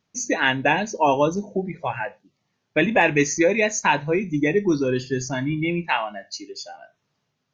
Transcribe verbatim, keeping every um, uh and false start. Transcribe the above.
لیست اندرز آغاز خوبی خواهد بود، ولی بر بسیاری از سدهای دیگر گزارش رسانی نمیتواند چیره شود.